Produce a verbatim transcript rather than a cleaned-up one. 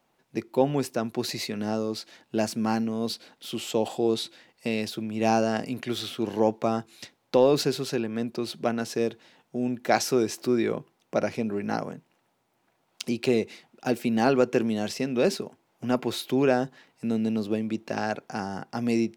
de cómo están posicionados las manos, sus ojos, eh, su mirada, incluso su ropa. Todos esos elementos van a ser un caso de estudio para Henry Nouwen. Y que al final va a terminar siendo eso, una postura en donde nos va a invitar a, a meditar